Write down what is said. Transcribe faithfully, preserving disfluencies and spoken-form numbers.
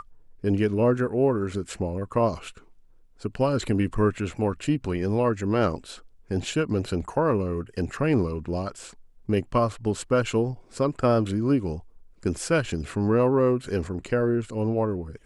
and get larger orders at smaller cost. Supplies can be purchased more cheaply in large amounts, and shipments in carload and trainload lots make possible special, sometimes illegal, concessions from railroads and from carriers on waterways.